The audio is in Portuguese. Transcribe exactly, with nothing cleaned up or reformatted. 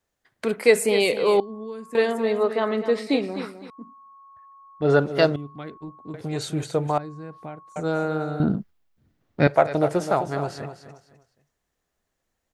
Porque assim, o outro é um nível realmente acima. Mas a, a mim, o que, mais, o, o que me assusta mais é a parte da, é a parte da natação, mesmo assim.